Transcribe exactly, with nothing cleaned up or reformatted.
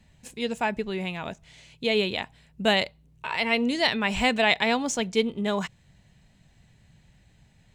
You're the five people you hang out with. Yeah, yeah, yeah. But, and I knew that in my head, but I, I almost like didn't know